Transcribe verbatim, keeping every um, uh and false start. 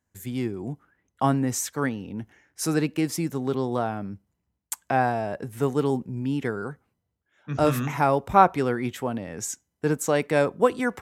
view on this screen so that it gives you the little um uh the little meter of mm-hmm. how popular each one is. That it's like, uh, what year